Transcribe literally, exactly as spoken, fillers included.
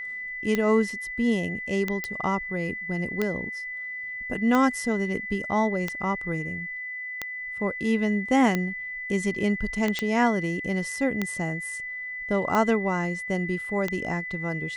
It owes its being able to operate when it wills, but not so that it be always operating. For even then is it in potentiality in a certain sense, though otherwise than before the act of understanding.